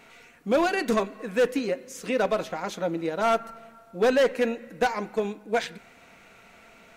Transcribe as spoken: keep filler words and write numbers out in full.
مواردهم الذاتية صغيرة برشا، عشرة مليارات، ولكن دعمكم واحد